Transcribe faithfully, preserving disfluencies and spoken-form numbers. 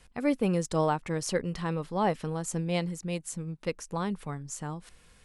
Everything is dull after a certain time of life unless a man has made some fixed line for himself.